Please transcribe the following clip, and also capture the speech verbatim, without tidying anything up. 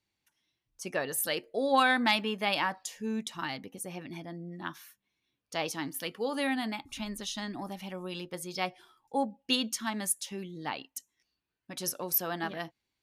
to go to sleep, or maybe they are too tired because they haven't had enough daytime sleep, or they're in a nap transition, or they've had a really busy day, or bedtime is too late, which is also another